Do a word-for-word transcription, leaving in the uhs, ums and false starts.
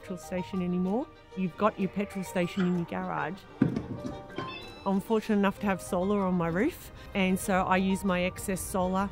petrol station anymore. You've got your petrol station in your garage. I'm fortunate enough to have solar on my roof, and so I use my excess solar